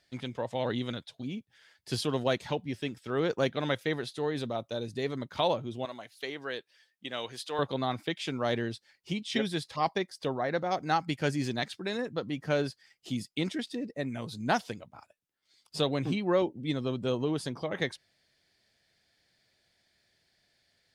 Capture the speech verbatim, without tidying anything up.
LinkedIn profile or even a tweet to sort of like help you think through it. Like one of my favorite stories about that is David McCullough, who's one of my favorite, you know, historical nonfiction writers. He chooses yep. topics to write about, not because he's an expert in it, but because he's interested and knows nothing about it. So when he wrote, you know, the, the Lewis and Clark experience,